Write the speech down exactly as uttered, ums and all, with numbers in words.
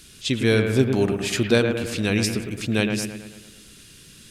Właściwie wybór siódemki finalistów i finalistów